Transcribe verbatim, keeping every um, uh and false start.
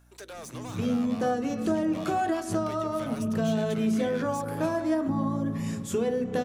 Pintadito el corazón, caricia roja de amor, suelta.